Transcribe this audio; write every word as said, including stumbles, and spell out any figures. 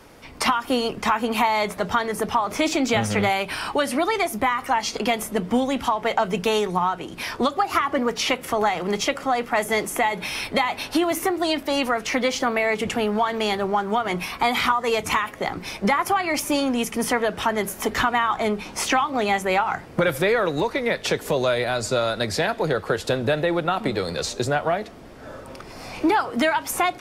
Talking, talking heads, the pundits, the politicians yesterday mm-hmm. was really this backlash against the bully pulpit of the gay lobby. Look what happened with Chick-fil-A when the Chick-fil-A president said that he was simply in favor of traditional marriage between one man and one woman, and how they attacked them. That's why you're seeing these conservative pundits to come out and strongly as they are. But if they are looking at Chick-fil-A as uh, an example here, Kristen, then they would not be doing this. Isn't that right? No, they're upset